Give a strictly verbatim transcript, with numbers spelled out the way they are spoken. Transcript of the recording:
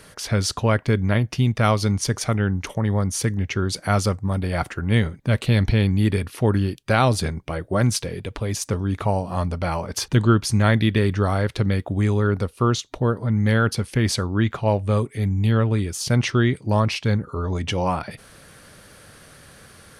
has collected nineteen thousand six hundred twenty-one signatures as of Monday afternoon. That campaign needed forty-eight thousand by Wednesday to place the recall on the ballot. The group's ninety-day drive to make Wheeler the first Portland mayor to face a recall vote in nearly a century launched in early July.